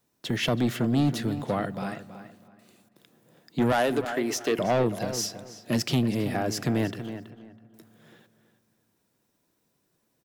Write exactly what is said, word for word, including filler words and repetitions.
there shall be for me to inquire by. Uriah the priest did all of this, as King Ahaz commanded.